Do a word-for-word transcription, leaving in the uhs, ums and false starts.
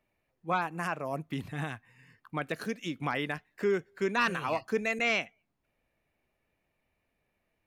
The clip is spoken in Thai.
ว่าหน้าร้อนปีหน้ามันจะขึ้นอีกไหมนะคือคือหน้าหนาวอ่ะขึ้นแน่